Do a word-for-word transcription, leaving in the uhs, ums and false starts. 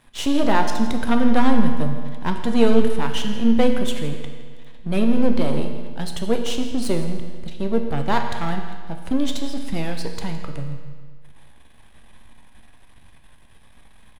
She had asked him to come and dine with them after the old fashion in Baker Street, naming a day as to which she presumed that he would by that time have finished his affairs at Tankerville.